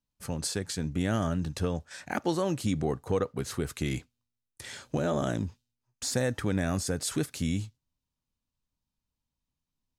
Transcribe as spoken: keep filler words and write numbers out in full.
iPhone six and beyond until Apple's own keyboard caught up with SwiftKey. Well, I'm sad to announce that SwiftKey